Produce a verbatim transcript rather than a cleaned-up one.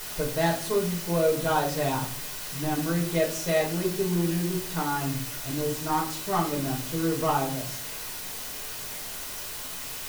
but that sort of glow dies out. Memory gets sadly diluted with time and is not strong enough to revive us.